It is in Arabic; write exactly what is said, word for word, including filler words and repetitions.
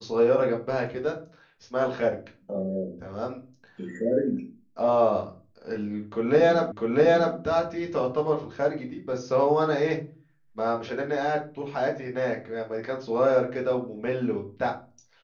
صغيرة جنبها كده، اسمها الخارج. اه، تمام. الخارج. اه. الكلية انا بتاعتي تعتبر في الخارج دي، بس هو انا ايه، ما مش هتني قاعد طول حياتي هناك، يعني مكان صغير كده وممل وبتاع.